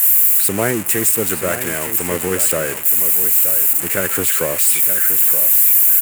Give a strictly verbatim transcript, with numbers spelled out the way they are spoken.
So my taste buds are back now, but my voice died. My voice died. We kind of crisscross. We kind of crisscross.